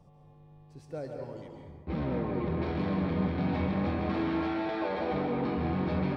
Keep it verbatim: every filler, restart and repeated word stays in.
to stage volume.